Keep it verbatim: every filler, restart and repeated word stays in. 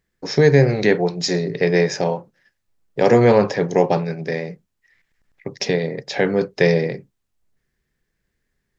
후회되는 게 뭔지에 대해서 여러 명한테 물어봤는데, 그렇게 젊을 때